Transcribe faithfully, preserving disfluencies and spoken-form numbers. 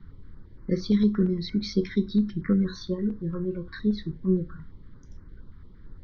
La série connaît un succès critique et commercial et remet l'actrice au premier plan.